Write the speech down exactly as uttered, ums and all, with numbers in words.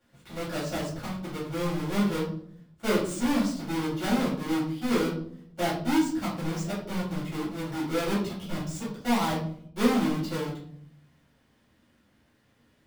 to make ourselves comfortable during the winter, for it seems to be the general belief here that these companies of infantry will be able to camp supply in winter.